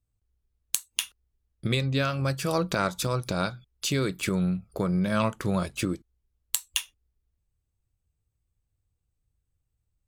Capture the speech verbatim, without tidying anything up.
เมียนยางมาชอลตาชอลตาเชื่อจุงกวนแนวทุงอาจุด